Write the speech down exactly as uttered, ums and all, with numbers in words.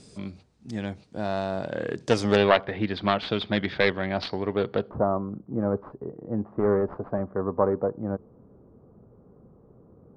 um, you know, uh, doesn't really like the heat as much, so it's maybe favoring us a little bit. But um, you know, it's in theory it's the same for everybody. But you know.